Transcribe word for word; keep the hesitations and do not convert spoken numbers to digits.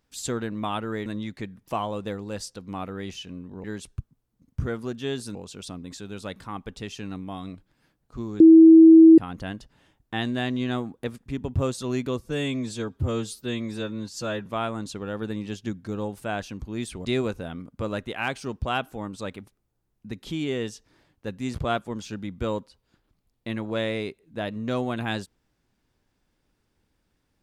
certain moderators, and you could follow their list of moderation rules, privileges and rules or something. So there's like competition among who is content. And then, you know, if people post illegal things or post things that incite violence or whatever, then you just do good old-fashioned police work. Deal with them. But, like, the actual platforms, like, if the key is that these platforms should be built in a way that no one has